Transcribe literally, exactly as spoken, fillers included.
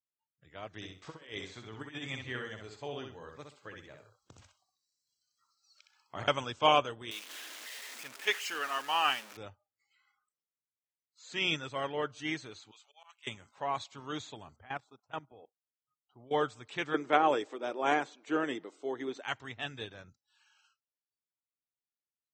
May God be praised through the reading and hearing of his holy word. Let's pray together. Our Heavenly Father, we can picture in our mind the scene as our Lord Jesus was walking across Jerusalem, past the temple, towards the Kidron Valley for that last journey before he was apprehended and